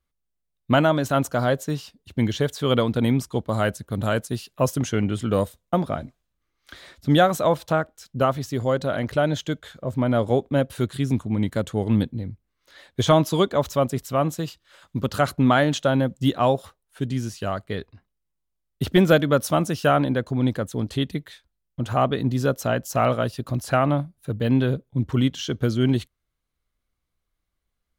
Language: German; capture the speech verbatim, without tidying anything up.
Mein Name ist Ansgar Heitzig, ich bin Geschäftsführer der Unternehmensgruppe Heitzig und Heitzig aus dem schönen Düsseldorf am Rhein. Zum Jahresauftakt darf ich Sie heute ein kleines Stück auf meiner Roadmap für Krisenkommunikatoren mitnehmen. Wir schauen zurück auf zwanzig zwanzig und betrachten Meilensteine, die auch für dieses Jahr gelten. Ich bin seit über zwanzig Jahren in der Kommunikation tätig und habe in dieser Zeit zahlreiche Konzerne, Verbände und politische Persönlichkeiten